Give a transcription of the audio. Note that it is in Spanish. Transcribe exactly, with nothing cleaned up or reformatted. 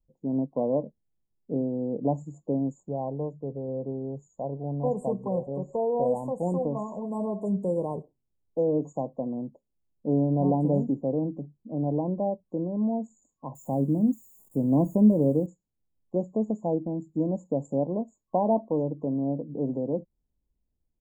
aquí en Ecuador. Eh, la asistencia, los deberes, algunos Por supuesto, talleres todo que dan eso puntos. Suma una nota integral. Eh, exactamente. En Holanda okay. es diferente. En Holanda tenemos assignments que no son deberes, que estos assignments tienes que hacerlos para poder tener el derecho